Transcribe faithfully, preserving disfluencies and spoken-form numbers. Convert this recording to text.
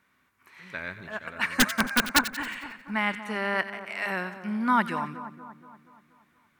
De, nincs ellen. Mert ö, ö, nagyon